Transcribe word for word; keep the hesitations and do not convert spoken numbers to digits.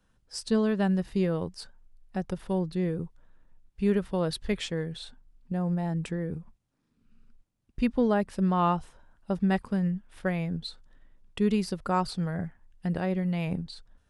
Stiller than the fields, at the full dew, beautiful as pictures no man drew. People like the moth of Mechlin frames, duties of gossamer and eider names,